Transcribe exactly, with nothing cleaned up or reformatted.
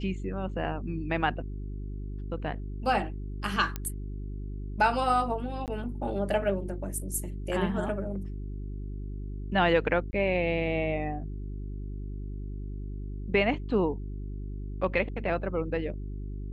muchísimo, o sea, me mata. Total. Bueno, ajá. Vamos, vamos, vamos con otra pregunta, pues, no sé. ¿Tienes Ajá. otra pregunta? No, yo creo que... ¿Vienes tú? ¿O crees que te haga otra pregunta yo?